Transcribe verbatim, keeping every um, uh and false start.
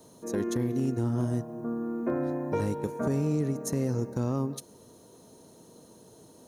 It's our journey on, like a fairy tale come